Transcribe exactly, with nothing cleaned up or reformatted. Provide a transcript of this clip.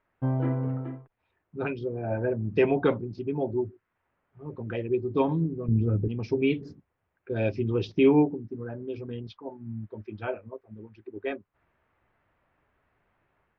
Doncs eh, a veure, em temo que en principi molt dur. No? Com gairebé tothom, doncs, tenim assumit que fins l'estiu continuarem més o menys com, com fins ara, no? Tant de bo ens equivoquem.